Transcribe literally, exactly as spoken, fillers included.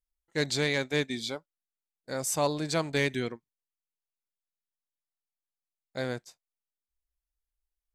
Ya C ya D diyeceğim. Ya sallayacağım D diyorum. Evet.